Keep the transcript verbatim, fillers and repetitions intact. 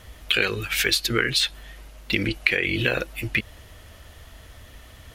Festivals, die Michaela im